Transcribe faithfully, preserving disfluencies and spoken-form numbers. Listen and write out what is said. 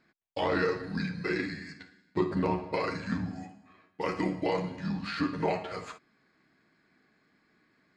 I am remade, but not by you, by the one you should not have